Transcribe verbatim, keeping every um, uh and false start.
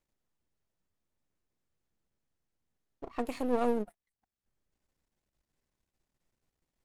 حاجة حلوة أوي.